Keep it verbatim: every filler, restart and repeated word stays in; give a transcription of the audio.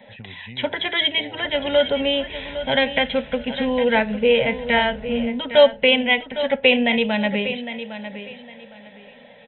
ছোট ছোট জিনিসগুলো যেগুলো তুমি ধরো একটা ছোট্ট কিছু রাখবে, একটা দুটো পেন, একটা ছোট পেনদানি বানাবে,